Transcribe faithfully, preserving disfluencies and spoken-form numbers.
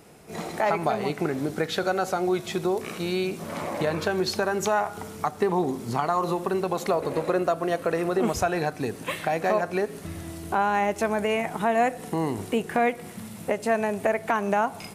थांबा एक मिनिट, मी प्रेक्षकांना सांगू इच्छितो की यांच्या मिस्टरांचा आत्तेभाऊ झाडावर जोपर्यंत बसला होता तोपर्यंत आपण या कढईमध्ये मसाले घातलेत. काय काय घातलेत? ह्याच्यामध्ये हळद, तिखट, त्याच्यानंतर कांदा,